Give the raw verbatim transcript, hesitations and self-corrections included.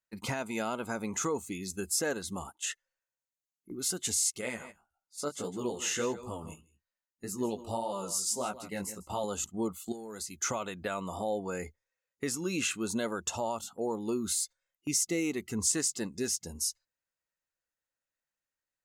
and caveat of having trophies that said as much. He was such a scamp, such a little show pony. His little paws slapped against the polished wood floor as he trotted down the hallway. His leash was never taut or loose. He stayed a consistent distance.